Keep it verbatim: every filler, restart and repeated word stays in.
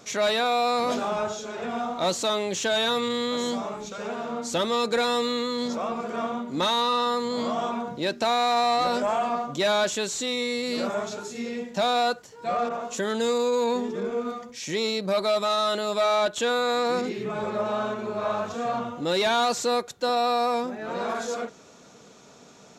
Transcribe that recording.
Shaya Asangshayam Samagram Mam Yata Gyashasi Tat Churnu Shri Bhagavanu Vacha Maya Sakta